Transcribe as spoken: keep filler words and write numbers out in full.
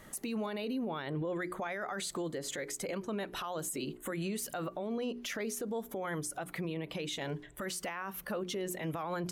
S B one eighty-one will require our school districts to implement policy for use of only traceable forms of communication for staff, coaches, and volunteers